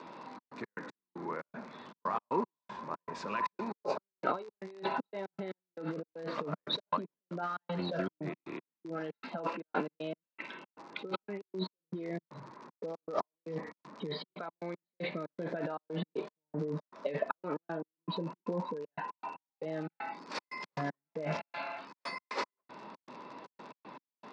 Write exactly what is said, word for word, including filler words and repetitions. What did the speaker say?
care to uh, browse my selections. All you want to do is put down pen, you'll get a list of stuff you can buy, stuff you want to help you out in the game. So what I'm going to do here, go over all your, your C five one six for twenty-five dollars. If I don't know some people, so yeah, bam, and there.